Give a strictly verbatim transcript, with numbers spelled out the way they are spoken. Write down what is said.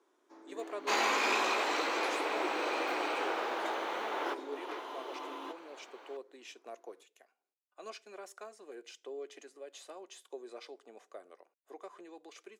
Его продукты Аношкин понял, что тот ищет наркотики. Аношкин рассказывает, что через два часа участковый зашел к нему в камеру. В руках у него был шприц